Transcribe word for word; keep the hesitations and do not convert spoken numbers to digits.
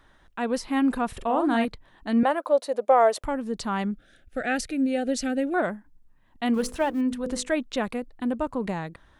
I was handcuffed all night and medical to the bars part of the time for asking the others how they were, and was threatened with a straitjacket and a buckle gag.